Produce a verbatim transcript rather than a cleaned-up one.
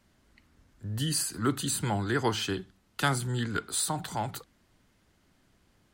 dix lotissement Les Rochers, quinze mille cent trente